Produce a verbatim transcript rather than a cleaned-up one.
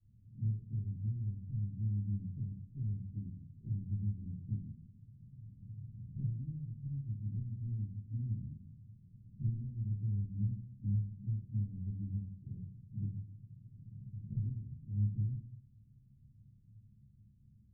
that there is zero accountability and transparency in the division of fees. So I knew our practice was very, very clean. We know that there is much, much, much more that we have to do. Again, thank you.